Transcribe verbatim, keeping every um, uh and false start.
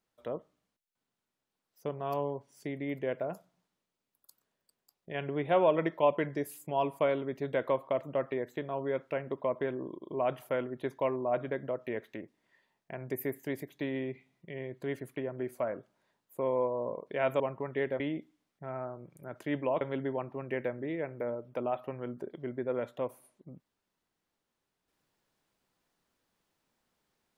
stuff. So now cd data, and we have already copied this small file which is deck of cards dot t x t. Now we are trying to copy a large file which is called large deck dot t x t, and this is three sixty, three fifty M B file. So as a one twenty-eight M B, um, uh, three blocks will be one twenty-eight M B, and uh, the last one will will be the rest of